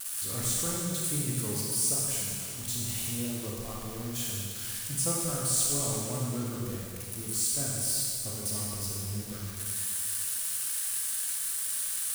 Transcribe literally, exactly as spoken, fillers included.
There are strange vehicles of suction which inhale the population and sometimes swell one riverbank at the expense of its opposite neighbor.